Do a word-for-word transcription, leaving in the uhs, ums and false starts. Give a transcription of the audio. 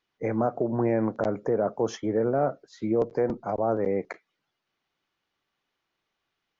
Emakumeen kalterako zirela zioten abadeek.